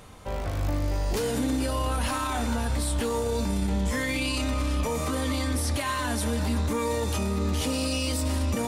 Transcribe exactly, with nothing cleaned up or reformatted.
Wearing your heart like a stolen dream, opening skies with your broken keys. No